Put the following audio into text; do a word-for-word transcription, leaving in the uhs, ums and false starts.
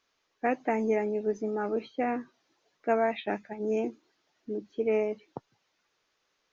Batangiranye ubuzima bushya bw'abashakanye mu kirere.